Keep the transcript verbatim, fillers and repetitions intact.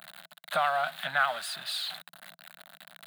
thorough analysis.